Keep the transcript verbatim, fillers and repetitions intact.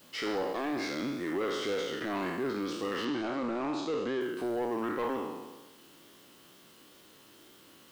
Cheryl Eisen, a Westchester County business person, has announced a bid for the Republic.